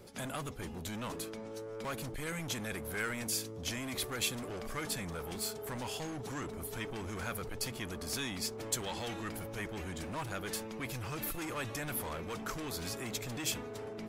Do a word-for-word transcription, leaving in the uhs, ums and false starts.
and other people do not. By comparing genetic variants, gene expression or protein levels from a whole group of people who have a particular disease to a whole group of people who do not have it, we can hopefully identify what causes each condition.